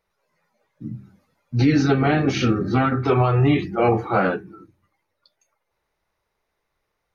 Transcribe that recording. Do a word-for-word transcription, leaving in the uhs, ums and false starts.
Diese Menschen sollte man nicht aufhalten.